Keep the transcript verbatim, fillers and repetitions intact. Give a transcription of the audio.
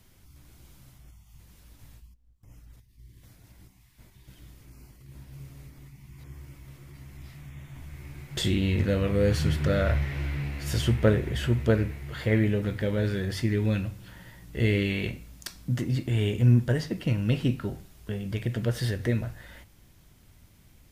Sí, la verdad eso está está súper súper heavy lo que acabas de decir. Y bueno, eh, de- eh, me parece que en México, eh, ya que topaste ese tema,